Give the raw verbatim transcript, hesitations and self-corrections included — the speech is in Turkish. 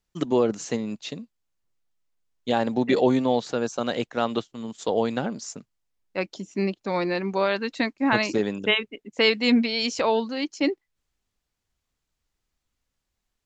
bu arada senin için? Yani bu bir oyun olsa ve sana ekranda sunulsa oynar mısın? Ya kesinlikle oynarım bu arada çünkü Çok hani sevindim. sevdi- sevdiğim bir iş olduğu için